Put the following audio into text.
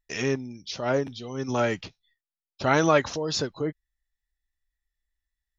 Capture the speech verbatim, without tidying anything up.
and try and join like try and like force a quick